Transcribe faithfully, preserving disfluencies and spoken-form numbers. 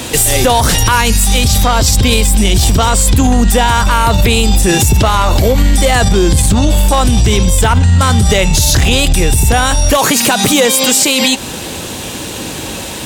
Ey. Doch eins, ich versteh's nicht, was du da erwähntest. Warum der Besuch von dem Sandmann denn schräg ist, hä? Doch ich kapier's, du Schäbi.